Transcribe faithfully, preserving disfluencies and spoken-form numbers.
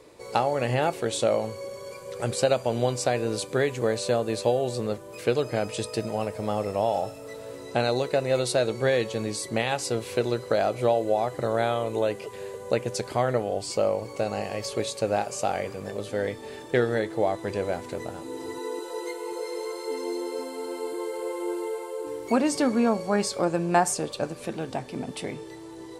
hour and a half or so, I'm set up on one side of this bridge where I see all these holes, and the fiddler crabs just didn't want to come out at all. And I look on the other side of the bridge, and these massive fiddler crabs are all walking around like like it's a carnival. So then I, I switched to that side, and it was very they were very cooperative after that. What is the real voice or the message of the Fiddler documentary?